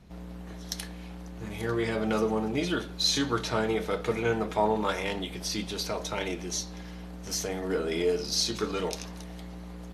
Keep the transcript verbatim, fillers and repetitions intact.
And here we have another one, and these are super tiny. If I put it in the palm of my hand, you can see just how tiny this this thing really is. It's super little.